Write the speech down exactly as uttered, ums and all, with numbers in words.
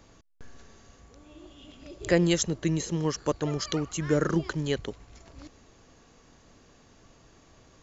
Конечно, ты не сможешь, потому что у тебя рук нету.